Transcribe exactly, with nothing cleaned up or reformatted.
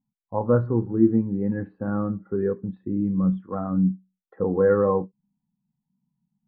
All vessels leaving the inner sound for the open sea must round Tawero